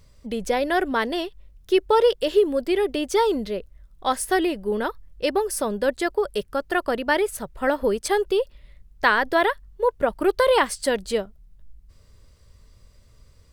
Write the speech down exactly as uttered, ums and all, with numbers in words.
ଡିଜାଇନର୍ମାନେ କିପରି ଏହି ମୁଦିର ଡିଜାଇନ୍‌ରେ ଅସଲି ଗୁଣ ଏବଂ ସୌନ୍ଦର୍ଯ୍ୟକୁ ଏକତ୍ର କରିବାରେ ସଫଳ ହୋଇଛନ୍ତି, ତା ଦ୍ୱାରା ମୁଁ ପ୍ରକୃତରେ ଆଶ୍ଚର୍ଯ୍ୟ।